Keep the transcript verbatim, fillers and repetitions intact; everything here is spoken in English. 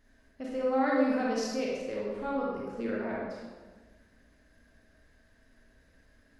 If they learn you have escaped, they will probably clear out.